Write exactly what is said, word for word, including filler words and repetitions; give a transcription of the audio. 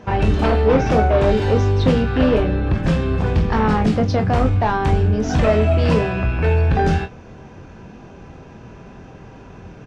Time of this hotel is three p m and the checkout time is twelve p m